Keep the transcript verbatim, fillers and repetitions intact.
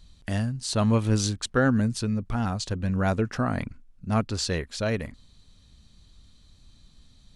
And some of his experiments in the past have been rather trying, not to say exciting.